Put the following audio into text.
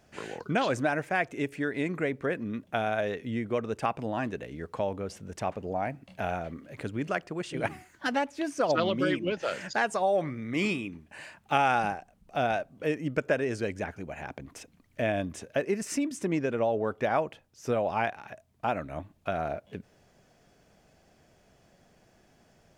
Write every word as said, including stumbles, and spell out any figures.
rewards. No, as a matter of fact, if you're in Great Britain, uh, you go to the top of the line today. Your call goes to the top of the line because um, we'd like to wish you. That's just all Celebrate mean. with us. That's all mean. Uh, uh, but that is exactly what happened. And it seems to me that it all worked out. So I, I, I don't know. Uh, it,